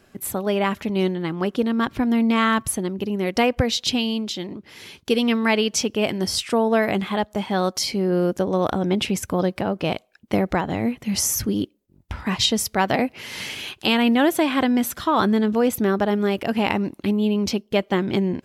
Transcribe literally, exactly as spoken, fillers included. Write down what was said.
It's the late afternoon and I'm waking them up from their naps and I'm getting their diapers changed and getting them ready to get in the stroller and head up the hill to the little elementary school to go get their brother, their sweet, precious brother. And I noticed I had a missed call and then a voicemail, but I'm like, okay, I'm, I'm needing to get them in